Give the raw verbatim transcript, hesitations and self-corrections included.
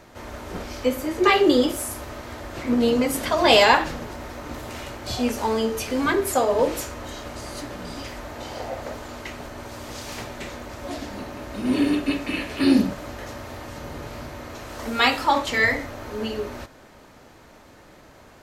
This is my niece. Her name is Talea. She's only two months old. In my culture, we